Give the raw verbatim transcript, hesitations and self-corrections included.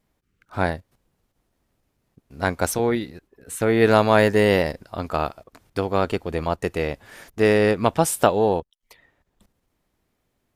はい。なんかそういう、そういう名前で、なんか動画が結構出回ってて、で、まあパスタを、